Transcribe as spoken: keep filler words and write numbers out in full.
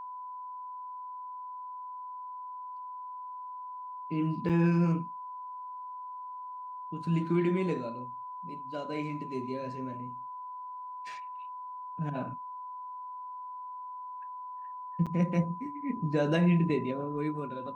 Hint कुछ liquid में लगा लो। नहीं, ज्यादा ही हिंट दे दिया वैसे मैंने। हाँ। ज्यादा हिंट दे दिया, मैं वही बोल रहा था।